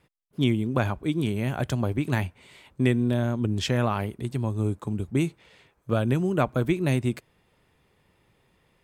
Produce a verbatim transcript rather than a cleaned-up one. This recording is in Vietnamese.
nhiều những bài học ý nghĩa ở trong bài viết này, nên mình share lại để cho mọi người cùng được biết. Và nếu muốn đọc bài viết này thì